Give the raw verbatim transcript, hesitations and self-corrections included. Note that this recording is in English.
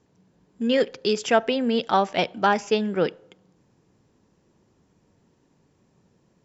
Newt is dropping me off at Bassein Road